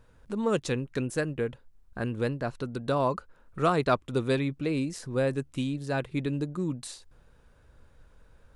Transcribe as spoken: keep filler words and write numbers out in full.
The merchant consented, and went after the dog, right up to the very place where the thieves had hidden the goods.